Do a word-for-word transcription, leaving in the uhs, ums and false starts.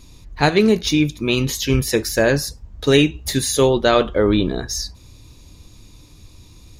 Having achieved mainstream success, played to sold-out arenas.